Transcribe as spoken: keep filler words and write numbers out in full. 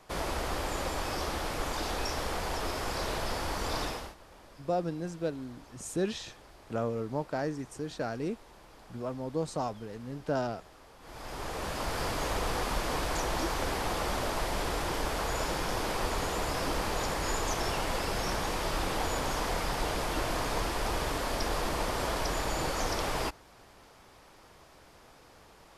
بقى بالنسبة للسيرش، لو الموقع عايز يتسيرش عليه بيبقى الموضوع صعب، لان انت